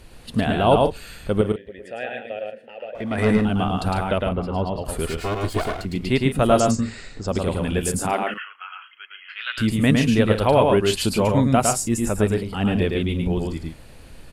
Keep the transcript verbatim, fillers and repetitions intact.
nicht mehr erlaubt. Da würde die Polizei eingreifen, aber immerhin einmal am Tag darf man das Haus auch für sportliche Aktivitäten verlassen. Das habe ich auch in den letzten Tagen die menschenleere Tower Bridge zu joggen. Das ist tatsächlich eine der wenigen positiven